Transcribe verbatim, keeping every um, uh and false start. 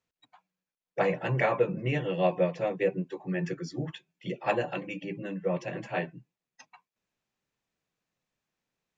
Bei Angabe mehrerer Wörter werden Dokumente gesucht, die alle angegebenen Wörter enthalten.